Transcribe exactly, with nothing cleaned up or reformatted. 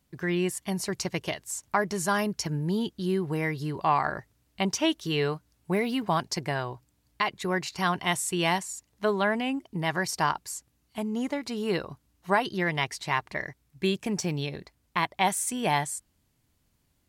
degrees, and certificates are designed to meet you where you are and take you where you want to go. At Georgetown S C S, the learning never stops, and neither do you. Write your next chapter. Be continued at S C S.